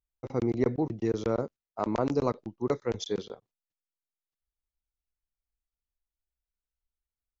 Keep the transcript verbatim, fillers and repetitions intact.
família burgesa amant de la cultura francesa.